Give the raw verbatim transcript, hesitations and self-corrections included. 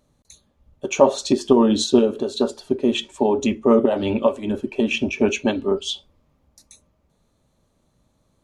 Atrocity stories served as justification for deprogramming of Unification Church members.